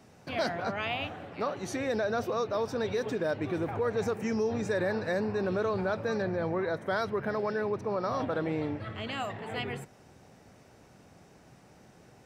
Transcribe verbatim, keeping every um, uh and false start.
Here, all right? No, you see, and that's what I was going to get to that, because of course there's a few movies that end, end in the middle of nothing, and, and we're, as fans, we're kind of wondering what's going on, but I mean... I know, because I'm...